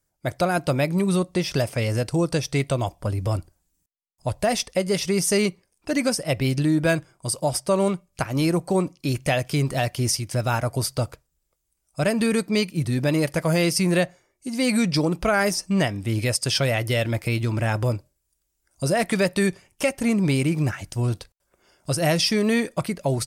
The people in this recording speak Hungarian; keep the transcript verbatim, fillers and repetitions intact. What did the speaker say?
Megtalálta megnyúzott és lefejezett holttestét a nappaliban. A test egyes részei pedig az ebédlőben, az asztalon, tányérokon ételként elkészítve várakoztak. A rendőrök még időben értek a helyszínre, így végül John Price nem végezte saját gyermekei gyomrában. Az elkövető Catherine Mary Knight volt. Az első nő, akit Ausztriában